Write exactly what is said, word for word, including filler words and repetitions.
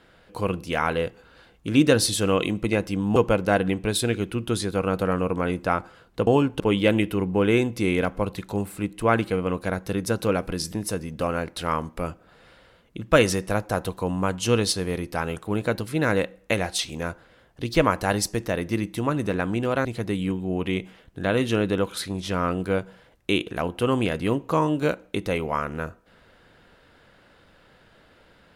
cordiale. I leader si sono impegnati molto per dare l'impressione che tutto sia tornato alla normalità, dopo molto gli anni turbolenti e i rapporti conflittuali che avevano caratterizzato la presidenza di Donald Trump. Il paese trattato con maggiore severità nel comunicato finale è la Cina, richiamata a rispettare i diritti umani della minoranza degli Uiguri nella regione dello Xinjiang e l'autonomia di Hong Kong e Taiwan.